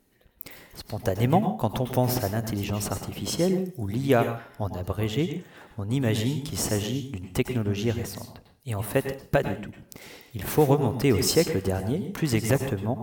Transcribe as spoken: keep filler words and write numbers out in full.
Spontanément, quand on pense à l'intelligence artificielle, ou l'I A en abrégé, on imagine qu'il s'agit d'une technologie récente. Et en fait, pas du tout. Il faut remonter au siècle dernier, plus exactement